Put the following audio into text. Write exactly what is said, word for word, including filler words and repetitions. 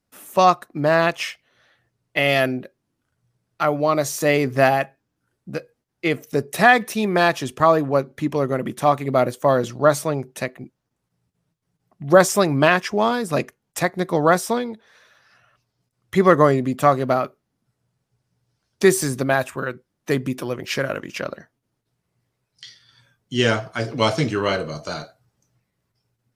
fuck match. And I want to say that the, if the tag team match is probably what people are going to be talking about as far as wrestling tech, wrestling match wise, like technical wrestling, people are going to be talking about this is the match where they beat the living shit out of each other. Yeah, I, well, I think you're right about that.